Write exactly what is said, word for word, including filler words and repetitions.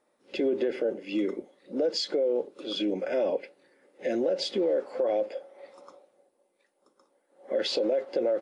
to a different view. Let's go zoom out, and let's do our crop, our select and our